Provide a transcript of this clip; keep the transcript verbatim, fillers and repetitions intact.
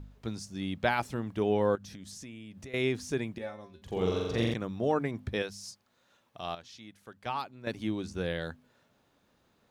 opens the bathroom door to see Dave sitting down on the toilet, taking a morning piss. Uh, she'd forgotten that he was there.